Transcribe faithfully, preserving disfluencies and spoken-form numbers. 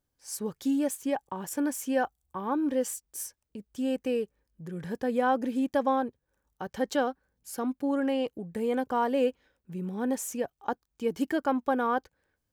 स्वकीयस्य आसनस्य arm रेस्ट्स् इत्येते दृढतया गृहीतवान्, अथ च सम्पूर्णे उड्डयनकाले विमानस्य अत्यधिककम्पनात्